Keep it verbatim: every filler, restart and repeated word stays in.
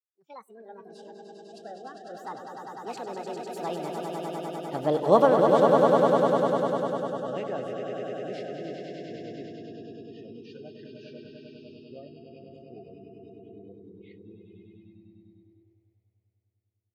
אבל רוב רגע, שהממשלה כממשלה גם